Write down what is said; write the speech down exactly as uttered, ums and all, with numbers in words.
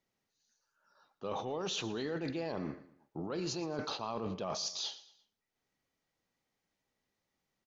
The horse reared again, raising a cloud of dust.